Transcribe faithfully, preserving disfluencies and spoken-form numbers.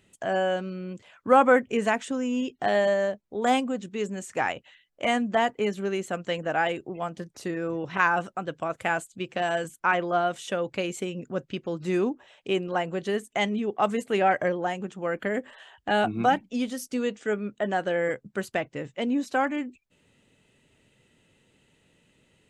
um, Robert is actually a language business guy. And that is really something that I wanted to have on the podcast, because I love showcasing what people do in languages. And you obviously are a language worker, uh, mm-hmm. but you just do it from another perspective. And you started